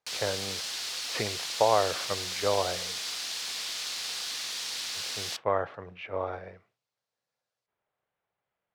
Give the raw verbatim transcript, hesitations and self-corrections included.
can seem far from joy. Seem far from joy.